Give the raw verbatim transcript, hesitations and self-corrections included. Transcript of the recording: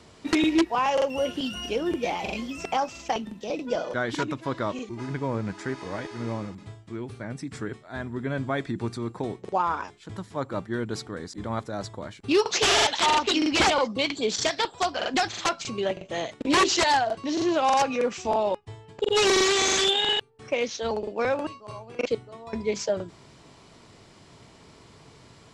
Why would he do that? He's El Fandango. Guys, shut the fuck up. We're gonna go on a trip, alright? We're gonna go on a little fancy trip, and we're gonna invite people to a cult. Why? Shut the fuck up. You're a disgrace. You don't have to ask questions. You can't talk. You get no business. Shut the fuck up. Don't talk to me like that. Misha, this is all your fault. Okay, so where are we going? We should go on this um.